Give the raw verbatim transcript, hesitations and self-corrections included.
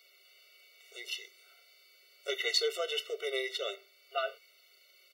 Thank you. Okay, so if I just pop in any time? No.